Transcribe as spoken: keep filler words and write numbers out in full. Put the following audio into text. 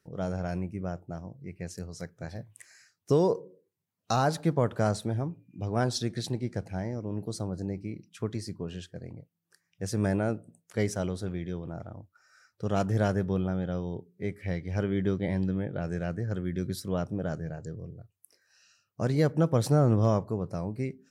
राधा रानी की बात ना हो, ये कैसे हो सकता है। तो आज के पॉडकास्ट में हम भगवान श्री कृष्ण की कथाएं और उनको समझने की छोटी सी कोशिश करेंगे। जैसे मैं ना कई सालों से वीडियो बना रहा हूँ, तो राधे राधे बोलना मेरा वो एक है कि हर वीडियो के एंड में राधे राधे, हर वीडियो की शुरुआत में राधे राधे बोलना। और ये अपना पर्सनल अनुभव आपको बताऊं कि